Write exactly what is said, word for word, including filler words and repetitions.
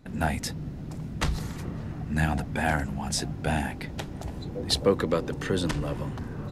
At night. Now the Baron wants it back. They spoke about the prison level.